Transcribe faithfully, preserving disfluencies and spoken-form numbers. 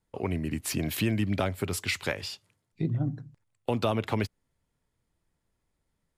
Unimedizin. Vielen lieben Dank für das Gespräch. Vielen Dank. Und damit komme ich